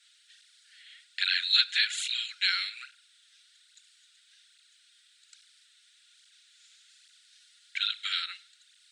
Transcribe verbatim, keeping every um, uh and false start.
and I let that flow down. To the bottom.